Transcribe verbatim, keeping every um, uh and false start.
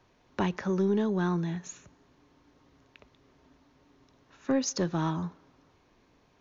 by Kaluna Wellness. First of all,